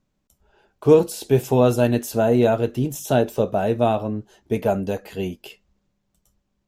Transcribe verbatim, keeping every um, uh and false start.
Kurz bevor seine zwei Jahre Dienstzeit vorbei waren, begann der Krieg.